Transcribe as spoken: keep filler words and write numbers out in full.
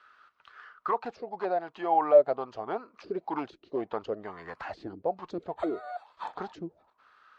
그렇게 출구 계단을 뛰어 올라가던 저는 출입구를 지키고 있던 전경에게 다시 한번 붙잡혔고, 그렇죠.